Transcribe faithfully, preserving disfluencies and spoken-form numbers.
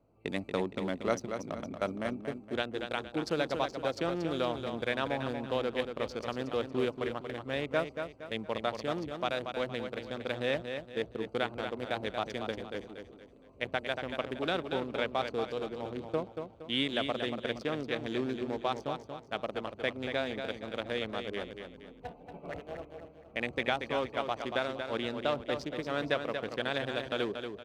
en esta última clase fundamentalmente. Durante el transcurso de la capacitación los entrenamos en todo lo que es procesamiento de estudios por imágenes médicas, la importación para después la impresión tres D de estructuras anatómicas de pacientes estéticos. Esta clase en particular fue un repaso de todo lo que hemos visto y la parte de impresión, que es el último paso, la parte más técnica de impresión tres D y en materiales. En este caso, capacitaron orientado específicamente a profesionales de la salud.